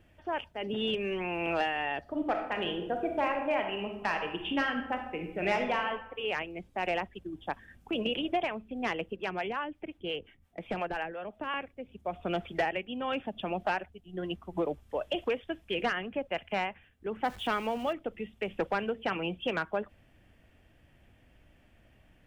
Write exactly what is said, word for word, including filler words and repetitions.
sorta di mh, eh, comportamento che serve a dimostrare vicinanza, attenzione agli altri, a innestare la fiducia. Quindi ridere è un segnale che diamo agli altri che eh, siamo dalla loro parte, si possono fidare di noi, facciamo parte di un unico gruppo, e questo spiega anche perché lo facciamo molto più spesso quando siamo insieme a qualcuno